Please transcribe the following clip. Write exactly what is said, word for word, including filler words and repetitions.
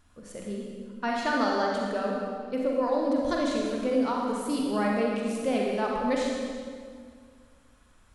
said he. "I shall not let you go, if it were only to punish you for getting off the seat where I made you stay without permission."